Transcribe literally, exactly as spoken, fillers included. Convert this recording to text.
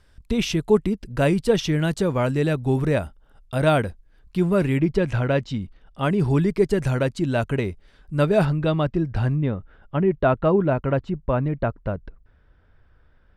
ते शेकोटीत गाईच्या शेणाच्या वाळलेल्या गोवऱ्या, अराड किंवा रेडीच्या झाडाची आणि होलिकेच्या झाडाची लाकडे, नव्या हंगामातील धान्य आणि टाकाऊ लाकडाची पाने टाकतात.